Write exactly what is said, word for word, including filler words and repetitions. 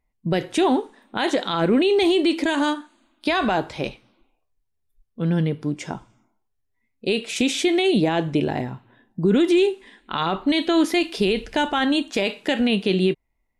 बच्चों, आज आरुणि नहीं दिख रहा, क्या बात है? उन्होंने पूछा। एक शिष्य ने याद दिलाया, गुरुजी, आपने तो उसे खेत का पानी चेक करने के लिए